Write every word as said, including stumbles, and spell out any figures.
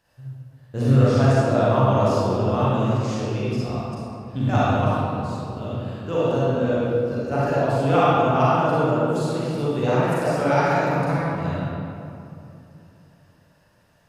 Das ist mir doch scheißegal, machen wir das so, ne? Machen wir 'n richtig schönen Lebensabend. Mhm. Ja, dann macht man das so, ne? So, und dann, äh, sa sagt er auch so: „Ja, guten Abend“, also, und dann wusste ich so, wir haben jetzt erst mal gar keinen Kontakt mehr.